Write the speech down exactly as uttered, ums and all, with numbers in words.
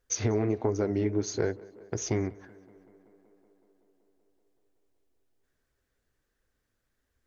se reúne com os amigos, é, assim,